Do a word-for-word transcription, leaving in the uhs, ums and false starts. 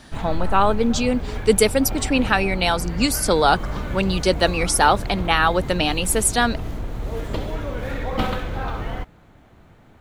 Home with Olive and June, the difference between how your nails used to look when you did them yourself and now with the Mani system